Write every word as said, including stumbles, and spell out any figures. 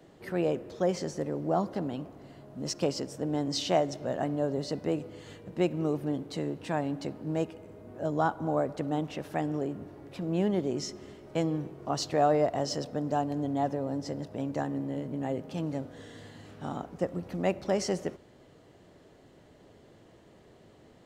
Create places that are welcoming. In this case, it's the men's sheds, but I know there's a big, a big movement to trying to make a lot more dementia-friendly communities in Australia, as has been done in the Netherlands and is being done in the United Kingdom, uh, that we can make places that